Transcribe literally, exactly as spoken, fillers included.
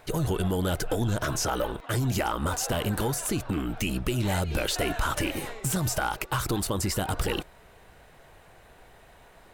Euro im Monat ohne Anzahlung. Ein Jahr Mazda in Großzieten. Die Bela Birthday Party. Samstag, achtundzwanzigster April.